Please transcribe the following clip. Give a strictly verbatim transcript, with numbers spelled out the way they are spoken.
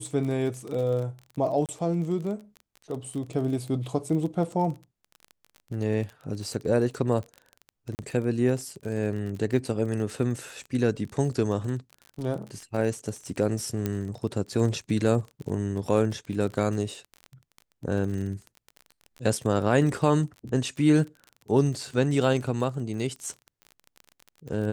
wenn er jetzt äh, mal ausfallen würde? Glaubst du, Cavaliers würden trotzdem so performen? Nee, also ich sag ehrlich, guck mal, bei den Cavaliers, ähm, da gibt es auch irgendwie nur fünf Spieler, die Punkte machen. Ja. Das heißt, dass die ganzen Rotationsspieler und Rollenspieler gar nicht ähm, erstmal reinkommen ins Spiel. Und wenn die reinkommen, machen die nichts.